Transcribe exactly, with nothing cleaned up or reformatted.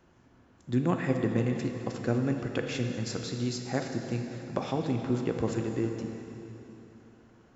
do not have the benefit of government protection and subsidies have to think about how to improve their profitability.